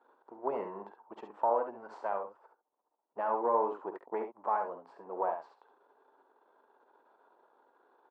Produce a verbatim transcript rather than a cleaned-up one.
The wind, which had fallen in the south, now rose with great violence in the west.